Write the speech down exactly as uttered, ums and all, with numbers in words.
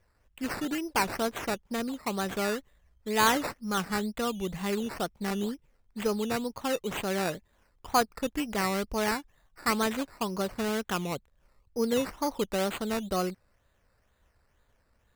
কিছুদিন পাছত সতনামী সমাজৰ ৰাজ মাহান্ত বুধাৰী সতনামী যমুনামুখৰ ওচৰৰ খটখটি গাঁৱৰ পৰা সামাজিক সংগঠনৰ কামত ঊনৈশ শ সোতৰ চনত দল